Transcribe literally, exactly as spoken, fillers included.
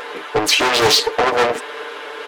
confuses organ